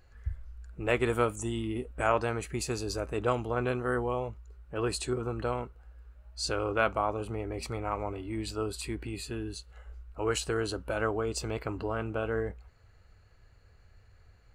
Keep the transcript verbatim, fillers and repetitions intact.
Negative of the battle damage pieces is that they don't blend in very well. At least two of them don't. So that bothers me. It makes me not want to use those two pieces. I wish there was a better way to make them blend better.